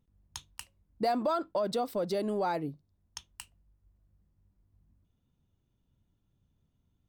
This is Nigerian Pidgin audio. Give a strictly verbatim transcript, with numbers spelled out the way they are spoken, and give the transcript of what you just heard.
Dem born Ojo for January.